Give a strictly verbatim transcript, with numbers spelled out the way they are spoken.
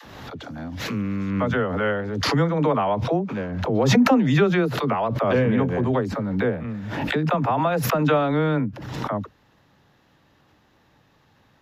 잖아요. 음... 맞아요. 네, 두 명 정도가 나왔고 네. 또 워싱턴 위저즈에서도 나왔다 네, 이런 네, 보도가 있었는데 음. 일단 바마에스 단장은